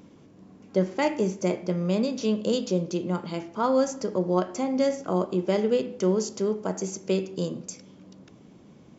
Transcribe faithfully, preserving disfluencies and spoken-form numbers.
the fact is that the managing agent did not have powers to award tenders or evaluate those to participate in